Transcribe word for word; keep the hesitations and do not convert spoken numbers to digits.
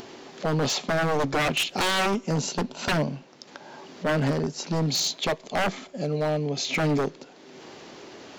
on the span of the gouged eye and slipped tongue. One had its limbs chopped off and one was strangled.